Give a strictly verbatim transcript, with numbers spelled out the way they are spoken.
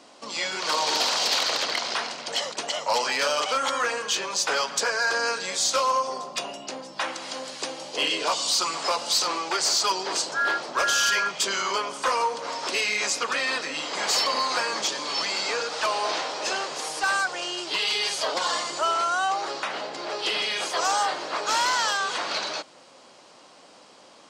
You know, all the other engines, they'll tell you so. He hops and puffs and whistles, rushing to and fro. He's the really useful engine we adore. Oops, sorry. He's the one. Oh. He's the oh. one. Oh.